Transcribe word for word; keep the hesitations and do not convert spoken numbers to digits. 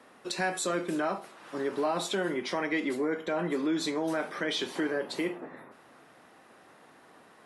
The tap's opened up on your blaster and you're trying to get your work done, you're losing all that pressure through that tip.